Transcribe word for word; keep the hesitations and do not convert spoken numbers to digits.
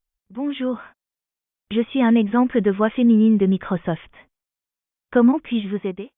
Bonjour. Je suis un exemple de voix féminine de Microsoft. Comment puis-je vous aider?